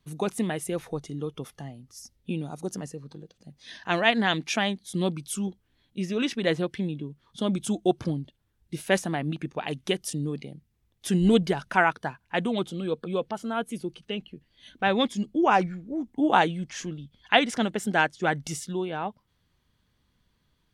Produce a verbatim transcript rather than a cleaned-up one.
I've gotten myself hurt a lot of times. You know, I've gotten myself hurt a lot of times. And right now, I'm trying to not be too... It's the Holy Spirit that's helping me, though. To not be too opened. The first time I meet people, I get to know them. To know their character. I don't want to know your your personality is okay, thank you. But I want to know, who are you? Who, who are you truly? Are you this kind of person that you are disloyal?